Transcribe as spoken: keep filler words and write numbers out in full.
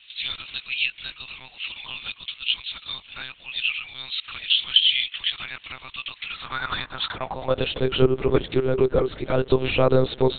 teoretycznego jednego wymogu formalnego dotyczącego najogólniej rzecz ujmując konieczności posiadania prawa do doktoryzowania na jednym z kierunków medycznych, żeby prowadzić kierunek lekarski, ale to w żaden sposób